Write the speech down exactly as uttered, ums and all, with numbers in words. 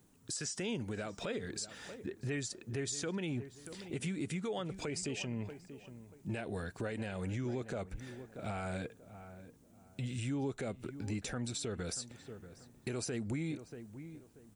sustain without players. There's there's so many. If you if you go on the PlayStation Network right now and you look up uh, you look up the terms of service, it'll say we